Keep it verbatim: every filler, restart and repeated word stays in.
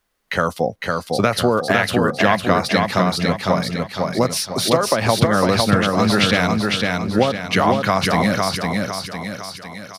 Careful, careful. So that's careful. where so that's where job costing comes into play. play. Let's start by helping our listeners understand understand what job costing is.